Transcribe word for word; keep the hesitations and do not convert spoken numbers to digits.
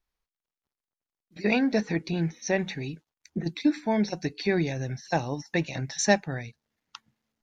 During the thirteenth century, the two forms of the curia themselves began to separate.